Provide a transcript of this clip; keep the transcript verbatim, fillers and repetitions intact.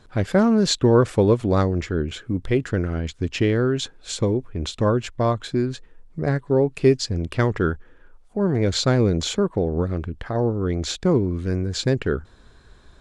I found the store full of loungers who patronized the chairs, soap and starch boxes, mackerel kits and counter, forming a silent circle round a towering stove in the center.